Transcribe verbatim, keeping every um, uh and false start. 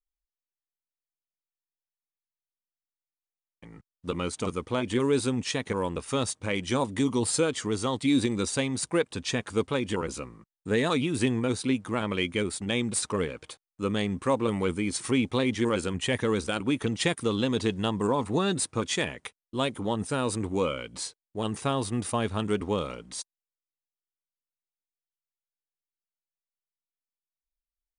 The most of the plagiarism checker on the first page of Google search result using the same script to check the plagiarism. They are using mostly Grammarly ghost named script. The main problem with these free plagiarism checker is that we can check the limited number of words per check, like one thousand words, one thousand five hundred words.